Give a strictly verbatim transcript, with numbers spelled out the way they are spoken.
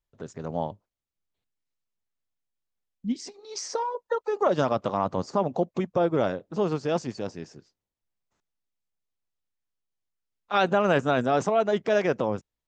ったですけども、に、さんびゃくえんくえんくらいじゃなかったかなと思うんです。多分コップ一杯ぐらい。そうです、そうです、安いです、安いです。あ、ならないです、ならないです。あそれは一回だけだと思います。